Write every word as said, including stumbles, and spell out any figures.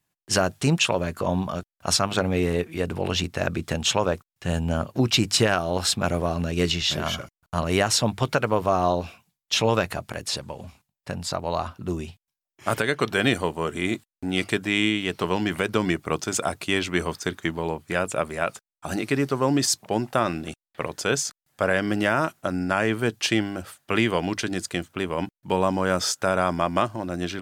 za tým človekom. A samozrejme je, je dôležité, aby ten človek, ten učiteľ smeroval na Ježiša. Ježiša. Ale ja som potreboval človeka pred sebou. Ten sa volá Louis. A tak ako Danny hovorí, niekedy je to veľmi vedomý proces a kiež by ho v cirkvi bolo viac a viac. Ale niekedy je to veľmi spontánny proces. Pre mňa najväčším vplyvom, učeneckým vplyvom bola moja stará mama. Ona nežila